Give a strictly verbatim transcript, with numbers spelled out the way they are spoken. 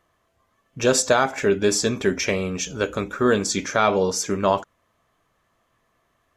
Just after this interchange, the concurrency travels through Knox.